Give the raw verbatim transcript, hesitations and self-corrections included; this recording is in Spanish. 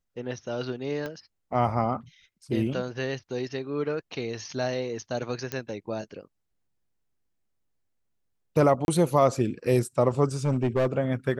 en Estados Unidos. Ajá, sí. Entonces estoy seguro que es la de Star Fox sesenta y cuatro. Te la puse fácil. Star Fox sesenta y cuatro en este